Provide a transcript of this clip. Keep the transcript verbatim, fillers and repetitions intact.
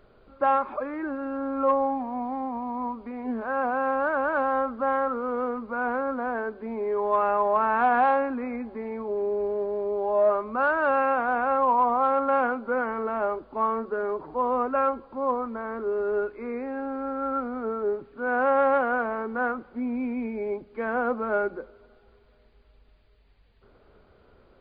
تحل بهذا البلد ووالد وما ولد لقد خلقنا الإنسان في كبد